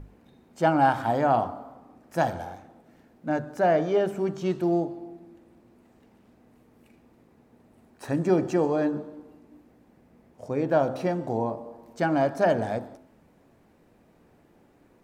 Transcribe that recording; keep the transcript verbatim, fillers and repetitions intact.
将来还要再来。那在耶稣基督成就救恩，回到天国，将来再来